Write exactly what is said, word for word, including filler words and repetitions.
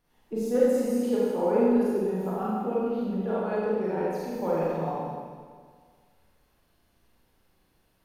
Es wird Sie sicher freuen, dass wir den verantwortlichen Mitarbeiter bereits gefeuert haben.